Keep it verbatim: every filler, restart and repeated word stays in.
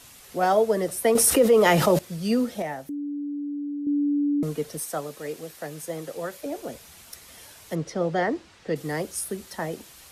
Well, when it's Thanksgiving, I hope you have and get to celebrate with friends and or family. Until then, good night, sleep tight.